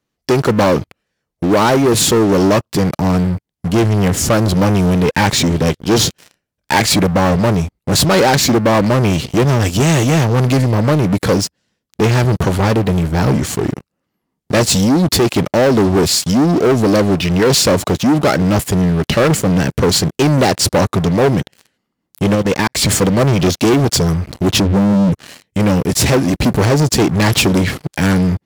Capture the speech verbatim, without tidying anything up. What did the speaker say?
think about why you're so reluctant on giving your friends money when they ask you, like, just ask you to borrow money. When somebody asks you to borrow money, you're not like, yeah, yeah, I want to give you my money, because they haven't provided any value for you. That's you taking all the risks, you over leveraging yourself, because you've got nothing in return from that person in that spark of the moment. You know, they asked you for the money, you just gave it to them, which is when, you know, it's he- people hesitate naturally, and